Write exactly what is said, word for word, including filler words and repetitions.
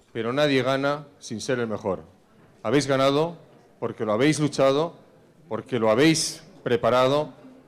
pero nadie gana sin ser el mejor. Habéis ganado porque lo habéis luchado, porque lo habéis preparado,